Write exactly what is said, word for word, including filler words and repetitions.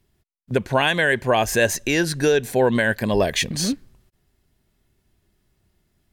the primary process is good for American elections. Mm-hmm.